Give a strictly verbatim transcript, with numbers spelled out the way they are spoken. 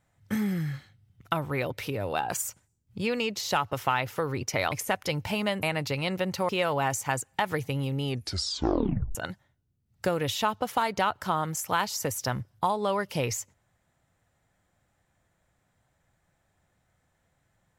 A real P O S. You need Shopify for retail. Accepting payment, managing inventory. P O S has everything you need to sell. Go to shopify.com slash system, all lowercase.